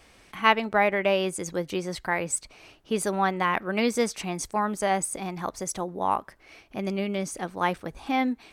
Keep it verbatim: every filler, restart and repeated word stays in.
having brighter days is with Jesus Christ. He's the one that renews us, transforms us, and helps us to walk in the newness of life with Him